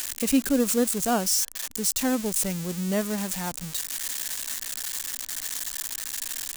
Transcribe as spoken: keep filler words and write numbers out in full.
If he could have lived with us, this terrible thing would never have happened.